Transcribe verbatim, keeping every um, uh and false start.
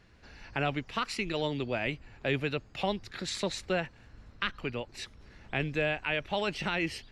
and I'll be passing along the way over the Pont Cysylltu aqueduct. And uh, I apologise